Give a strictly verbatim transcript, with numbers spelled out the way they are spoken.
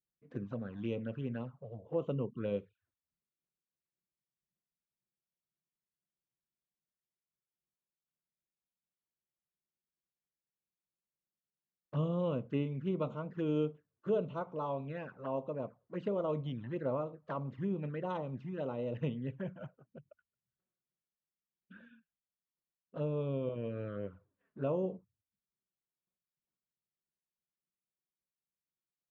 ถึงสมัยเรียนนะพี่เนาะโอ้โหโคตรสนุกเลยเออจริงพี่บางครั้งคือเพื่อนทักเราเงี้ยเราก็แบบไม่ใช่ว่าเราหยิ่งนะพี่แต่ว่าจำชื่อมันไม่ได้มันชื่ออะไรอะไรอย่างเงี้ยเออแล้ว